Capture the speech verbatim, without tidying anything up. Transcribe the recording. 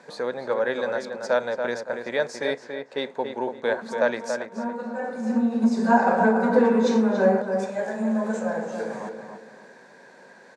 Сегодня говорили на специальной пресс-конференции кей-поп-группы в столице. Сюда, а про которые очень уважают, я так немного знаю.